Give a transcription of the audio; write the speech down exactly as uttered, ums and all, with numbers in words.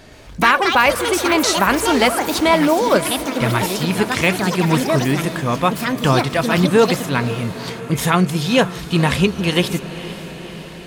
Warum beißt sie sich in den Schwanz und lässt nicht mehr los? Der massive, kräftige, muskulöse Körper deutet auf eine Würgeschlange hin. Und schauen Sie hier, die nach hinten gerichtete...